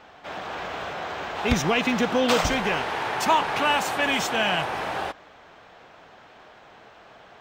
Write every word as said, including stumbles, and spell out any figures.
He's waiting to pull the trigger. Top class finish there.